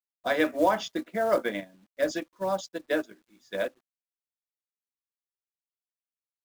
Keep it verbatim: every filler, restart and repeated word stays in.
I have watched the caravan as it crossed the desert, he said.